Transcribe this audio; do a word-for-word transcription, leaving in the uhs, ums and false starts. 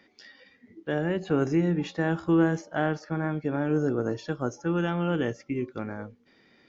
برای توضیح بیشتر خوب است عرض کنم که من روز گذشته خواسته بودم او را دستگیر کنم.